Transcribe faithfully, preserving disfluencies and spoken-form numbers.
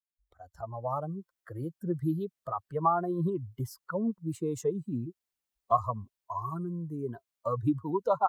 प्रथमवारं क्रेतृभिः प्राप्यमाणैः डिस्कौण्ट् विशेषैः अहम् आनन्देन अभिभूतः।